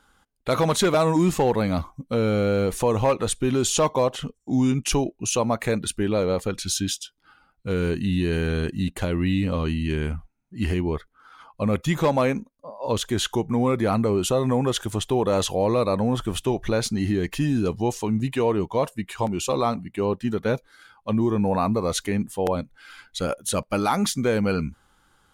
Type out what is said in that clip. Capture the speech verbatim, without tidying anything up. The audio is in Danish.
Der kommer til at være nogle udfordringer øh, for et hold, der spillede så godt, uden to så markante spillere, i hvert fald til sidst, øh, i, øh, i Kyrie og i, øh, i Hayward. Og når de kommer ind og skal skubbe nogle af de andre ud, så er der nogen, der skal forstå deres roller, der er nogen, der skal forstå pladsen i hierarkiet, og hvorfor vi gjorde det jo godt, vi kom jo så langt, vi gjorde dit og dat, og nu er der nogle andre, der skal ind foran. Så, så balancen derimellem,